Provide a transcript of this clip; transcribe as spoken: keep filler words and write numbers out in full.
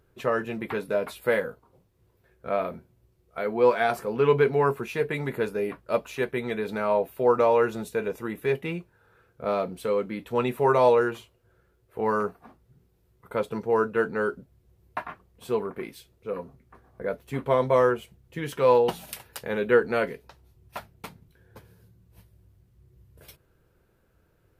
charging because that's fair. Um, I will ask a little bit more for shipping because they upped shipping. It is now four dollars instead of three fifty. Um, so it'd be twenty-four dollars for a custom poured Dirt Nerd silver piece. So I got the two palm bars, two skulls, and a dirt nugget.